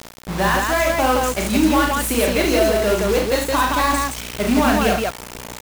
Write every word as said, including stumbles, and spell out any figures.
That's right, folks. If you want to see a video that goes with this podcast, if you want to be a